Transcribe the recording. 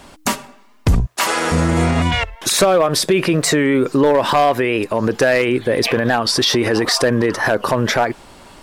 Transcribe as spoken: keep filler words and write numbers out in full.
So I'm speaking to Laura Harvey on the day that it's been announced that she has extended her contract.